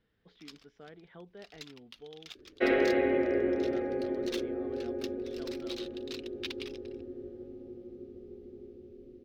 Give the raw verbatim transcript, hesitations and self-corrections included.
Student Society held their annual ball.